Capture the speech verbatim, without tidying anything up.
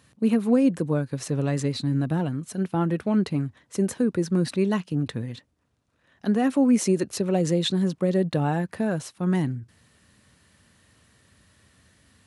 We have weighed the work of civilization in the balance and found it wanting, since hope is mostly lacking to it. And therefore we see that civilization has bred a dire curse for men.